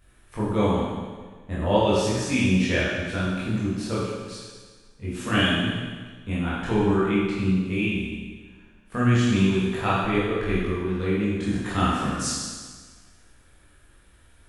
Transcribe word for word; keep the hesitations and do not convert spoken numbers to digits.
foregoing in all the succeeding chapters on kindred subjects. A friend, in October eighteen eighty, furnished me with a copy of a paper relating to the conference.